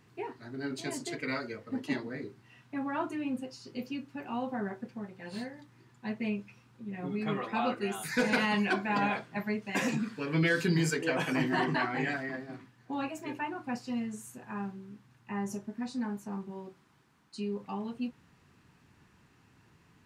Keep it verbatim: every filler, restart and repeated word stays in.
Yeah. I haven't had a chance yeah, to check it out yet, but I can't wait. Yeah, we're all doing such, if you put all of our repertoire together, I think, you know, we, we would probably span about everything. A lot of American music happening right now. Yeah, yeah, yeah. Well, I guess my final question is, um, as a percussion ensemble, do all of you